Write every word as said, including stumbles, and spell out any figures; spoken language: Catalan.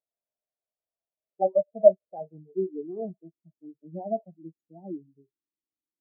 La costa dorsal i meridional resta flanquejada per l'oceà Índic.